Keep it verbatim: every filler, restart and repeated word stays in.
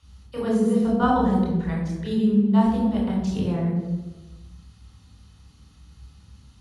It was as if a bubble had been pricked, beating nothing but empty air.